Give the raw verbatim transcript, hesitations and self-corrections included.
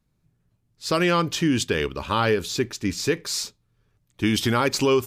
Sunny on Tuesday with a high of sixty-six. Tuesday night's low